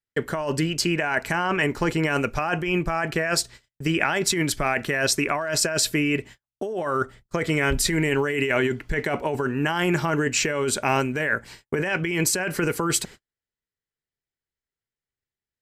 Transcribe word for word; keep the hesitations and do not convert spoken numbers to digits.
call D T dot com and clicking on the Podbean podcast, the iTunes podcast, the R S S feed, or clicking on TuneIn Radio. You pick up over nine hundred shows on there. With that being said, for the first